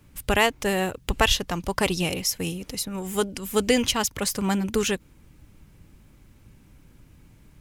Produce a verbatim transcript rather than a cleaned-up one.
вперед, по-перше, там, по кар'єрі своїй. Тобто в, в один час просто в мене дуже